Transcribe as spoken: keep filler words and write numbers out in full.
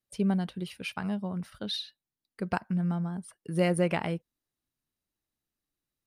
Thema natürlich für schwangere und frisch gebackene Mamas sehr, sehr geeignet.